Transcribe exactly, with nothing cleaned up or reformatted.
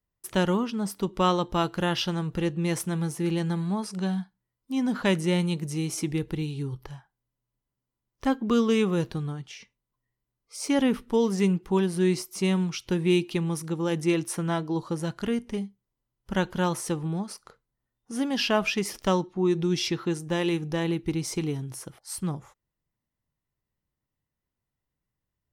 осторожно ступала по окрашенным предместным извилинам мозга, не находя нигде себе приюта. Так было и в эту ночь. Серый вползень, пользуясь тем, что веки мозговладельца наглухо закрыты, прокрался в мозг, замешавшись в толпу идущих из дали в дали переселенцев, снов.